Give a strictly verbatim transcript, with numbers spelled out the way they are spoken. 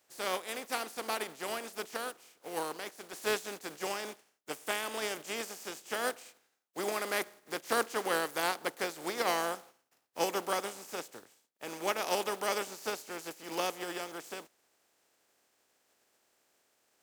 So anytime somebody joins the church or makes a decision to join the family of Jesus' church, we want to make the church aware of that because we are older brothers and sisters. And what are older brothers and sisters if you love your younger siblings?